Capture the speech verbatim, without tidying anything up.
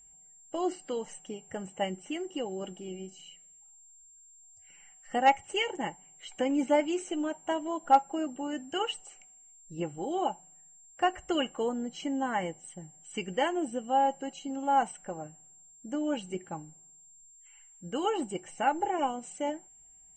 Паустовский Константин Георгиевич. Характерно, что независимо от того, какой будет дождь, его, как только он начинается, всегда называют очень ласково – дождиком. Дождик собрался.